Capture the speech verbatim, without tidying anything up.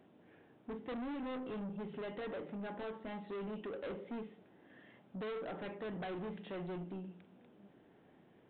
Mister Nee wrote in his letter that Singapore stands ready to assist those affected by this tragedy.